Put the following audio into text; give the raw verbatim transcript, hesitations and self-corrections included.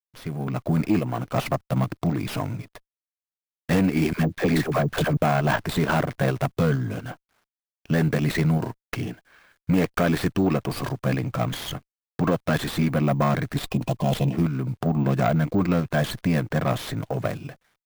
sivuilla kuin ilman kasvattamat pulisongit. En ihmettelisi, vaikka sen pää lähtisi harteilta pöllönä. Lentelisi nurkkiin, miekkailisi tuuletusrupelin kanssa, pudottaisi siivellä baaritiskin takaisin hyllyn pulloja ennen kuin löytäisi tien terassin ovelle,